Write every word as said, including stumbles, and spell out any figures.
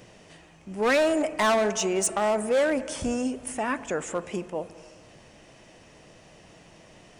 Brain allergies are a very key factor for people.